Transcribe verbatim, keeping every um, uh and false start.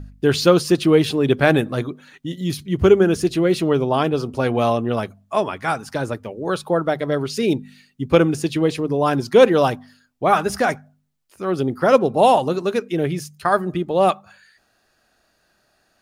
they're so situationally dependent. Like you, you, you put them in a situation where the line doesn't play well and you're like, oh my God, this guy's like the worst quarterback I've ever seen. You put him in a situation where the line is good. You're like, wow, this guy throws an incredible ball. Look at, look at, you know, he's carving people up.